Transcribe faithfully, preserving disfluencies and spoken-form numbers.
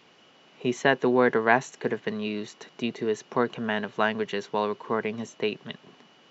He said the word arrest could have been used due to his poor command of languages while recording his statement.